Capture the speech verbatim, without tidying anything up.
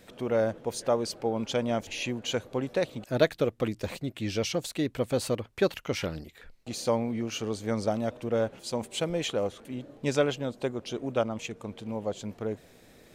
które powstały z połączenia sił trzech politechnik. Rektor Politechniki Rzeszowskiej profesor Piotr Koszelnik. I są już rozwiązania, które są w przemyśle i niezależnie od tego, czy uda nam się kontynuować ten projekt,